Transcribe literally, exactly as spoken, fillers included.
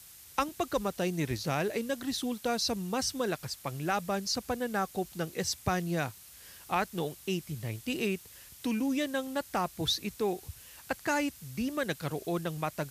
Ang pagkamatay ni Rizal ay nagresulta sa mas malakas pang laban sa pananakop ng Espanya at noong eighteen ninety-eight tuluyan nang natapos ito at kahit di man nagkaroon ng matag